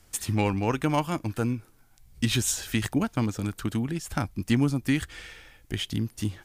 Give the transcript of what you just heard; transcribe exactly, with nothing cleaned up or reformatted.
die morgen morgen machen und dann ist es vielleicht gut, wenn man so eine To-Do-List hat. Und die muss natürlich bestimmte